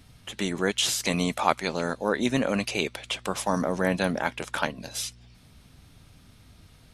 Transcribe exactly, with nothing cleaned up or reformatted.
To be rich, skinny, popular, or even own a cape to perform a random act of kindness.